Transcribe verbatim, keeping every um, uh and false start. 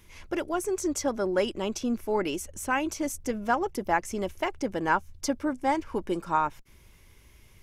But it wasn't until the late nineteen forties scientists developed a vaccine effective enough to prevent whooping cough.